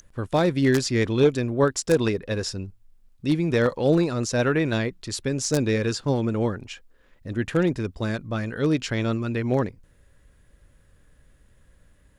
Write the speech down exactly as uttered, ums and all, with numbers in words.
For five years he had lived and worked steadily at Edison, leaving there only on Saturday night to spend Sunday at his home in Orange, and returning to the plant by an early train on Monday morning.